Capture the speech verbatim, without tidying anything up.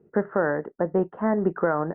preferred, but they can be grown